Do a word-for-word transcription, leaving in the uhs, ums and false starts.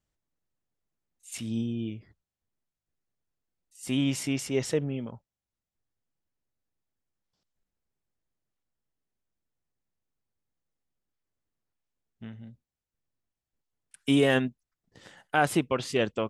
Sí, sí, sí, sí, ese mismo. Ujú. Y en, ah, sí, por cierto,